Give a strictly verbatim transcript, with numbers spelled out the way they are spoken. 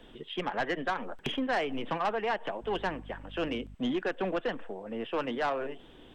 起码他认账了。现在你从澳大利亚角度上讲，说你你一个中国政府，你说你要